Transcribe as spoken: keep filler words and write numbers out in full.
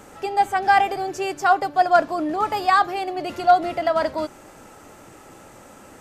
కింద సంగారెడ్డి నుంచి చౌటుప్పల్ వరకు నూట యాభై ఎనిమిది కిలోమీటర్ల వరకు